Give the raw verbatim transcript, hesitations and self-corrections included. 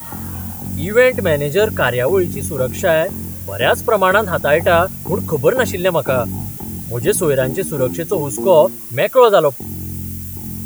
Event manager कार्यावळीची सुरक्षाय बऱ्याच प्रमाणांत हाताळटा म्हूण खबर नाशिल्लें म्हाका. म्हज्या सोयऱ्यांचे सुरक्षेचो हुस्को मेकळो जालो.